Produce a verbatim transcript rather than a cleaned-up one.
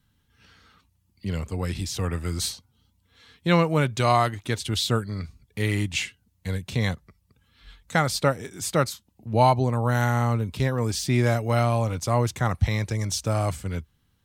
you know, the way he sort of is, you know, when a dog gets to a certain age and it can't kind of start, it starts wobbling around and can't really see that well. And it's always kind of panting and stuff. And it,